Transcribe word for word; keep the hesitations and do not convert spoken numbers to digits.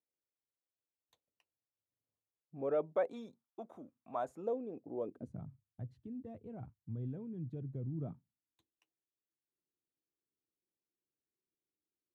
Murabba'i uku masu launin ruwan ƙasa a cikin da'ira mai launin jar garura.